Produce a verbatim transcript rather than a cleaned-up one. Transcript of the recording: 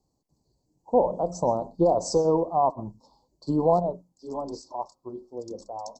Cool, excellent. Yeah, so um, do you want to do you want to just talk briefly about